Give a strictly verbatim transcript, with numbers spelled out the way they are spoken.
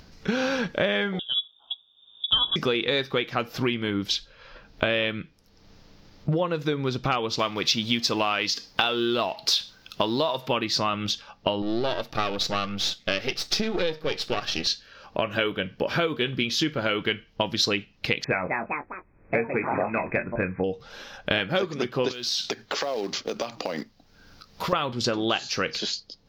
um, basically, Earthquake had three moves. Um, one of them was a power slam, which he utilised a lot. A lot of body slams, a lot of power slams. Uh, hits two Earthquake splashes on Hogan, but Hogan, being Super Hogan, obviously kicks out. Earthquake did not get the pinfall. Um, Hogan the, the, recovers. The, the crowd at that point. Crowd was electric. Just